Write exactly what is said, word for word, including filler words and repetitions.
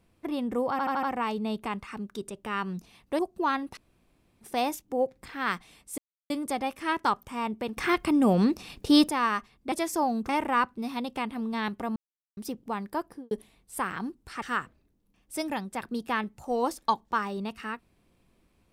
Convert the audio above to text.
เรียนรู้อะไรในการทำกิจกรรมโดยทุกวัน Facebook ค่ะซึ่งจะได้ค่าตอบแทนเป็นค่าขนมที่จะได้จะส่งได้รับนะคะในการทำงานประมาณสามสิบวันก็คือ สามพัน ค่ะซึ่งหลังจากมีการโพสต์ออกไปนะคะ